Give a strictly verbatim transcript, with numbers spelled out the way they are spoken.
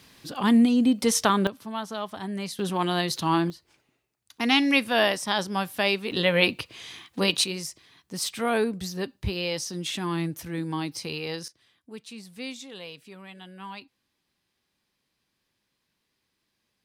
So I needed to stand up for myself, and this was one of those times. And then Reverse has my favourite lyric, which is the strobes that pierce and shine through my tears, which is visually, if you're in a night